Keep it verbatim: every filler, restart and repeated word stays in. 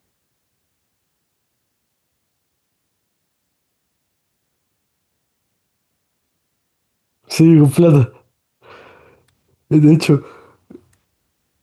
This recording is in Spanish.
Sí, con plata. De hecho,